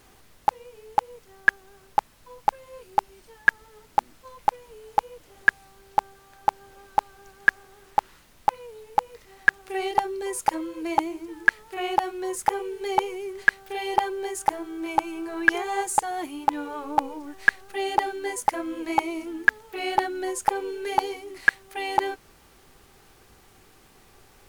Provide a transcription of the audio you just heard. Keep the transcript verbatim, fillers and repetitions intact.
Freedom is coming, freedom is coming, freedom is coming, oh yes I know. Freedom is coming, freedom is coming, freedom